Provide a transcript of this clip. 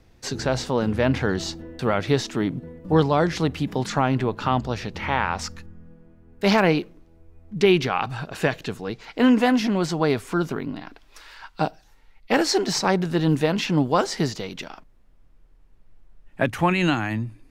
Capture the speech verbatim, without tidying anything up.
Successful inventors throughout history were largely people trying to accomplish a task. They had a day job, effectively, and invention was a way of furthering that. Uh, Edison decided that invention was his day job. At twenty-nine,